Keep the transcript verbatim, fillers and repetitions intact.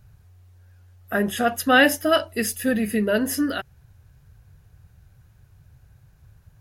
Ein Schatzmeister ist für die Finanzen